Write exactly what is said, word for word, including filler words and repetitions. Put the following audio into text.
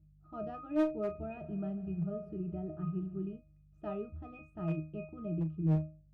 সদাগৰে ক'ৰ পৰা ইমান দীঘল চুলিডাল আহিল বুলি চাৰিওফালে চাই একো নেদেখিলে।